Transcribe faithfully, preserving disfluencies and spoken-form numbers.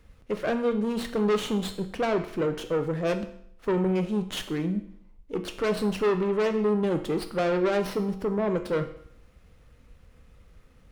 If under these conditions a cloud floats overhead, forming a heat screen, its presence will be readily noticed by a rise in the thermometer.